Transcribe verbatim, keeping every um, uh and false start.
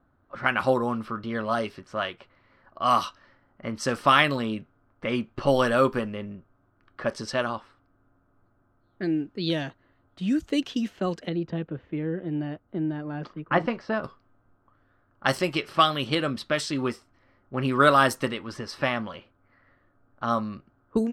trying to hold on for dear life. It's like, ugh. And so finally, they pull it open and cuts his head off. And yeah, do you think he felt any type of fear in that in that last sequence? I think so. I think it finally hit him, especially with when he realized that it was his family. Um, who